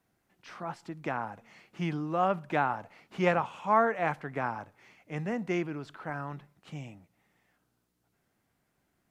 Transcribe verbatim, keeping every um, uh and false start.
trusted God. He loved God. He had a heart after God. And then David was crowned king.